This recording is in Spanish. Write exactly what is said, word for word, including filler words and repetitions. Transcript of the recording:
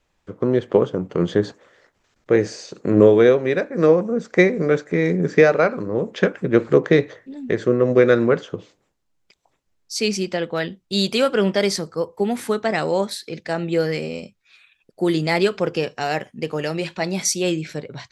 con mi esposa, entonces, pues no veo, mira, que no, no es que, no es que sea raro, ¿no? Chévere, yo creo que Mm. es un, un buen almuerzo. Sí, sí, tal cual. Y te iba a preguntar eso, co- ¿cómo fue para vos el cambio de culinario? Porque, a ver, de Colombia a España sí hay difer-